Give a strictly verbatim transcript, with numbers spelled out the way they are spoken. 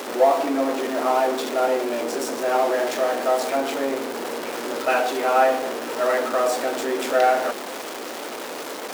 Milwaukee Miller Junior High, which is not even in existence now, ran track cross country. McClatchy High, I ran cross country track.